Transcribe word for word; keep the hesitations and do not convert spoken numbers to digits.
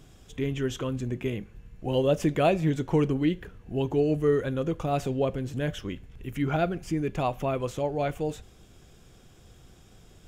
dangerous guns in the game. Well, that's it guys, here's a quote of the week. We'll go over another class of weapons next week. If you haven't seen the top five assault rifles,